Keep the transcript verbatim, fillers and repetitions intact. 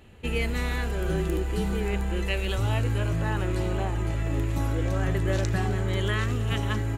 విలువాడి దొరతాన Mela విలువాడి దొరతాన Mela